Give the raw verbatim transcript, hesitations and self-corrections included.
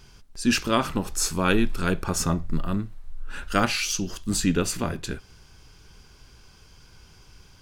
Sie sprach noch zwei, drei Passanten an, rasch suchten sie das Weite.